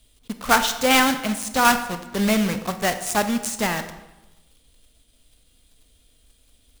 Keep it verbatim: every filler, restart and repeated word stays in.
He crushed down and stifled the memory of that sudden stab.